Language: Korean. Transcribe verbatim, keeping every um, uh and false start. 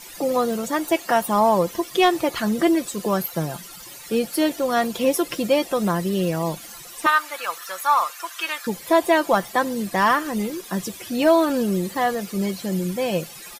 공원으로 산책 가서 토끼한테 당근을 주고 왔어요. 일주일 동안 계속 기대했던 날이에요. 사람들이 없어서 토끼를 독차지하고 왔답니다 하는 아주 귀여운 사연을 보내주셨는데